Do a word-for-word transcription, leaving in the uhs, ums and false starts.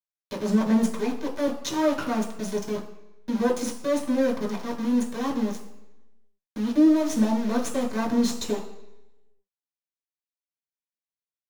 It was not men's grief, but their joy Christ visited. He worked his first miracle to help men's gladness. He who loves men loves their gladness too.